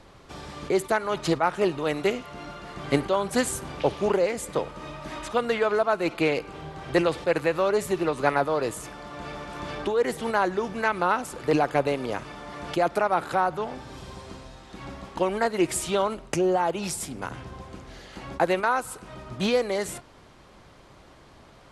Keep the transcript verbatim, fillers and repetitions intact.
Esta noche baja el duende, entonces ocurre esto. Es cuando yo hablaba de que de los perdedores y de los ganadores. Tú eres una alumna más de la academia que ha trabajado con una dirección clarísima. Además, vienes